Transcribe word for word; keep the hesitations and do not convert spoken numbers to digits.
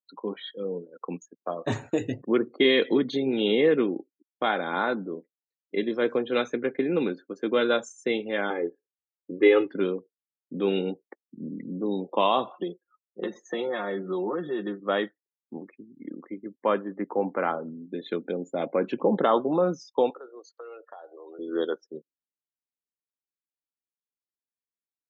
do colchão, né, como se fala. Porque o dinheiro parado, ele vai continuar sempre aquele número. Se você guardar cem reais dentro de um, de um cofre, esses cem reais hoje, ele vai... O que, o que pode te comprar? Deixa eu pensar. Pode comprar algumas compras no supermercado, vamos dizer assim.